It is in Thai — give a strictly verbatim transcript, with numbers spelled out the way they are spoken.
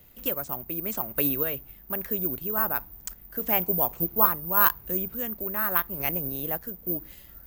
เกี่ยวกับสองปีไม่สองปีเว้ยมันคืออยู่ที่ว่าแบบคือแฟนกูบอกทุกวันว่าเอ้ยเพื่อนกูน่ารักอย่างนั้นอย่างนี้แล้วคือกู